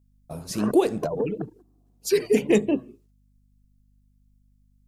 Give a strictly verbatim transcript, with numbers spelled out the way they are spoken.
cincuenta, boludo. Sí.